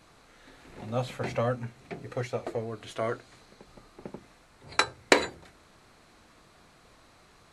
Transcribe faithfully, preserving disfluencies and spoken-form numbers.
And that's for starting. You push that forward to start.